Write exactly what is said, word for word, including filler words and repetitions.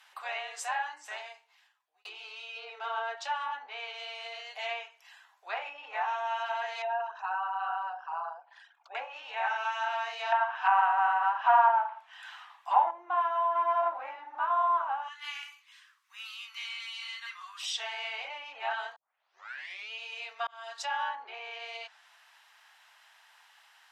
Kwezanze, Wimajane, Weya ya ha ha, Weya ya ha ha, Oma Wimane, Winin Mosheyan, Wimajane.